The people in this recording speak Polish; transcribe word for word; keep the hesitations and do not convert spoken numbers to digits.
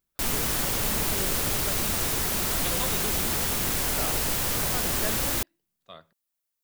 Tak.